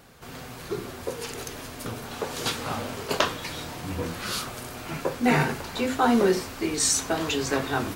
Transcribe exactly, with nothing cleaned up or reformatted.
Now, do you find with these sponges that have